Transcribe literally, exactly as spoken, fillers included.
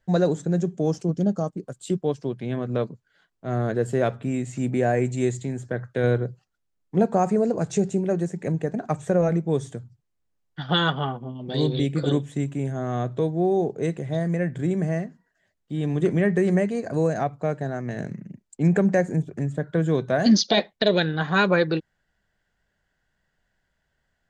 मतलब उसके अंदर जो पोस्ट होती है ना, काफी अच्छी पोस्ट होती है। मतलब अ, जैसे आपकी सीबीआई, जीएसटी इंस्पेक्टर, मतलब काफी मतलब अच्छी अच्छी, मतलब जैसे कि हम कहते हैं ना अफसर वाली पोस्ट, हाँ हाँ हाँ भाई ग्रुप बी की, बिल्कुल। ग्रुप सी की। हाँ, तो वो एक है, मेरा ड्रीम है कि मुझे, मेरा ड्रीम है कि वो आपका क्या नाम है, इनकम टैक्स इंस्पेक्टर जो होता है। इंस्पेक्टर बनना, हाँ भाई बिल्कुल।